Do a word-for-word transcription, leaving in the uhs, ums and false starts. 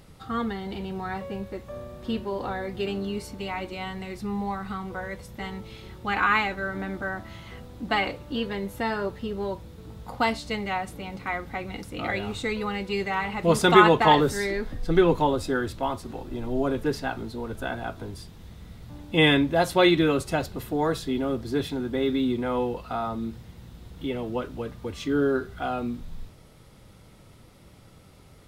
common anymore. I think that people are getting used to the idea, and there's more home births than what I ever remember. But even so, people questioned us the entire pregnancy. Oh, are yeah. you sure you want to do that? Have well, you some thought people that call us through? Some people call us irresponsible. You know, what if this happens, and what if that happens? And that's why you do those tests before, so you know the position of the baby. You know, um, you know what what what's your um,